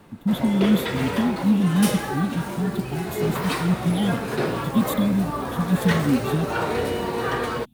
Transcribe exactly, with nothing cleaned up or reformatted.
The two-star race, you don't even need to create an account to access the A P I. To get started, try some of the exact